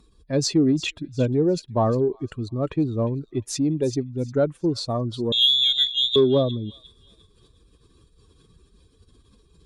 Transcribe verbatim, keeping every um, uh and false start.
As he reached the nearest burrow, it was not his own. It seemed as if the dreadful sounds were overwhelming.